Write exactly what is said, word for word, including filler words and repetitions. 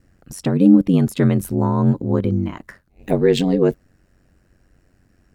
starting with the instrument's long wooden neck. Originally with